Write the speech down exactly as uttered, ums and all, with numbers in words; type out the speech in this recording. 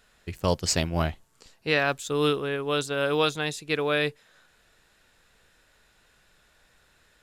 He felt the same way. Yeah, absolutely. It was uh, it was nice to get away.